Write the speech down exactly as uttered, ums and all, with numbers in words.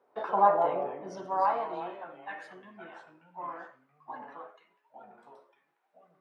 Collecting is a variety of exonumia, or coin collecting.